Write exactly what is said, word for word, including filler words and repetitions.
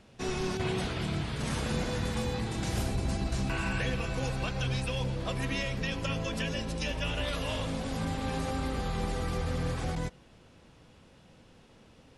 बेवकूफ बदतमीजों, अभी भी एक देवता को चैलेंज किए जा रहे हो।